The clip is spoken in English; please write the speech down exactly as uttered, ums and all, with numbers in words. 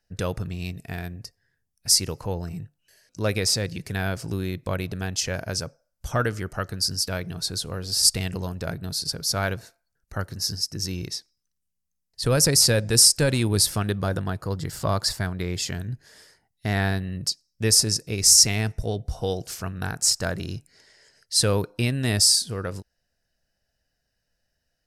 dopamine and acetylcholine. Like I said, you can have Lewy body dementia as a part of your Parkinson's diagnosis or as a standalone diagnosis outside of Parkinson's disease. So as I said, this study was funded by the Michael J. Fox Foundation, and this is a sample pulled from that study. So in this sort of